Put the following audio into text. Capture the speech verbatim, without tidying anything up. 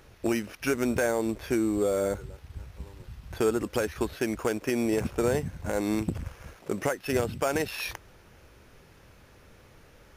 We've driven down to uh, to a little place called San Quentin yesterday and been practicing our Spanish.